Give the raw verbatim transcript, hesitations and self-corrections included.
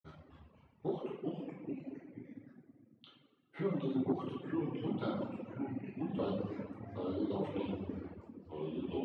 Bucht, Bucht, Bucht. Führen diese Bucht, führen runter, führen runter, äh, laufen.